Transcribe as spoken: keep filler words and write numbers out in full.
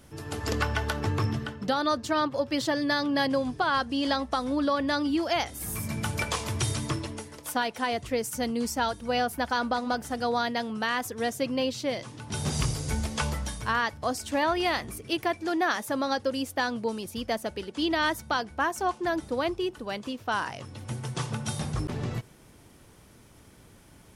Donald Trump opisyal nang nanumpa bilang Pangulo ng U S. Psychiatrist sa New South Wales nakaambang magsagawa ng mass resignation. At Australians, ikatlo na sa mga turistang bumisita sa Pilipinas pagpasok ng twenty twenty-five.